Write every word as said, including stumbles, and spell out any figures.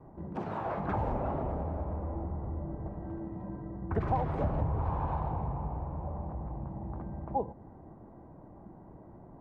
Repulsor. Oh.